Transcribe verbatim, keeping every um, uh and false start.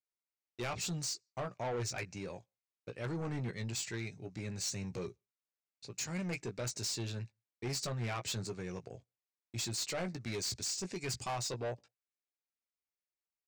The options aren't always ideal, but everyone in your industry will be in the same boat. So try to make the best decision based on the options available. You should strive to be as specific as possible